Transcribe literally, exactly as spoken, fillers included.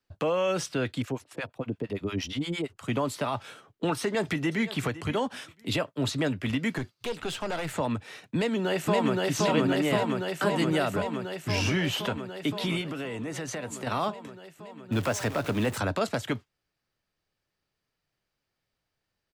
poste, qu'il faut faire preuve de pédagogie, être prudent, et cetera. On le sait bien depuis le début qu'il faut être prudent. Et on sait bien depuis le début que quelle que soit la réforme, même une réforme, même une réforme, qui serait une réforme, une réforme indéniable, une réforme, juste, une réforme, équilibrée, nécessaire, et cetera, ne passerait pas comme une lettre à la poste parce que